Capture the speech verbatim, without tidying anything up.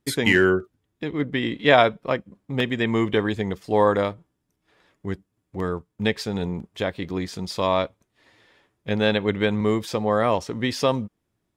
skier. It would be, yeah, like maybe they moved everything to Florida with where Nixon and Jackie Gleason saw it. And then it would have been moved somewhere else. It would be some